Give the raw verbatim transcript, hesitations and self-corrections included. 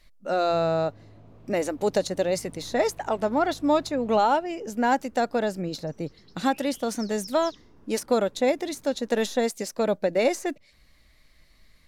uh, ne znam, puta četrdeset šest, ali da moraš moći u glavi znati tako razmišljati. Aha, tristo osamdeset dva je skoro četiristo, četrdeset šest je skoro pedeset.